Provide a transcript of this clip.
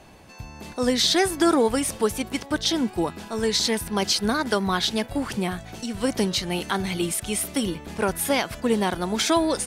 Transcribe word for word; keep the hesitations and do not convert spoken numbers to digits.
Лише здоровий спосіб відпочинку, лише смачна домашня кухня і витончений англійський стиль. Про це в кулінарному шоу